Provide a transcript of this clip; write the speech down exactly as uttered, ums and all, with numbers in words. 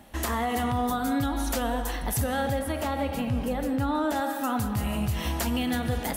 I don't want no scrub. A scrub is a guy that can't get no love from me. Hanging out the best